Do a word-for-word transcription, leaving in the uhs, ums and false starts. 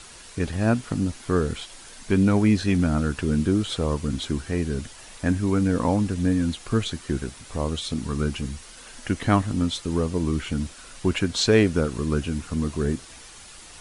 It had from the first been no easy matter to induce sovereigns who hated, and who in their own dominions persecuted the Protestant religion, to countenance the revolution which had saved that religion from a great